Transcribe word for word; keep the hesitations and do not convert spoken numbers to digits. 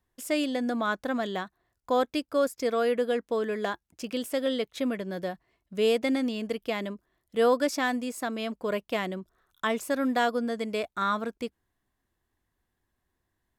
ചികിത്സയില്ലെന്നു മാത്രമല്ല, കോർട്ടികോസ്റ്റീറോയിഡുകൾ പോലുള്ള ചികിത്സകൾ ലക്ഷ്യമിടുന്നത് വേദന നിയന്ത്രിക്കാനും രോഗശാന്തി സമയം കുറയ്ക്കാനും അൾസറുണ്ടാകുന്നതിന്റെ ആവൃത്തി